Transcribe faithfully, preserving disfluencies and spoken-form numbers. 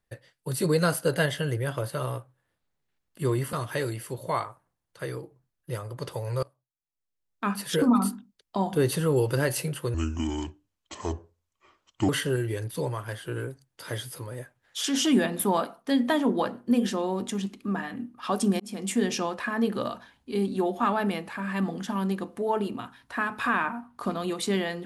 我记得《维纳斯的诞生》里面好像有一幅，还有一幅画，它有两个不同的。啊，其实，是吗？对，哦。其实我不太清楚那个它都是原作吗？还是还是怎么样？是是原作，但但是我那个时候就是满好几年前去的时候，他那个呃油画外面他还蒙上了那个玻璃嘛，他怕可能有些人